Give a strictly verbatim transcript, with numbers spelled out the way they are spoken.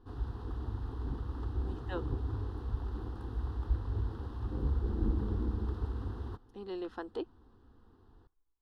Listo. ¿El elefante?